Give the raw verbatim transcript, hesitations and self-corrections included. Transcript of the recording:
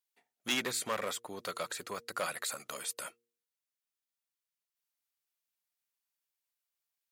viides marraskuuta kaksituhattakahdeksantoista.